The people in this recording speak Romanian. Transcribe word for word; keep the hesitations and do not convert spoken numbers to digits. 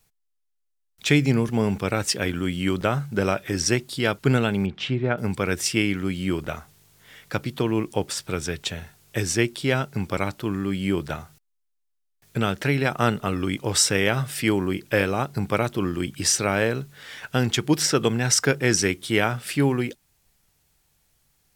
Cei din urmă împărați ai lui Iuda, de la Ezechia până la nimicirea împărăției lui Iuda. Capitolul optsprezece. Ezechia, împăratul lui Iuda. În al treilea an al lui Osea, fiul lui Ela, împăratul lui Israel, a început să domnească Ezechia, fiul lui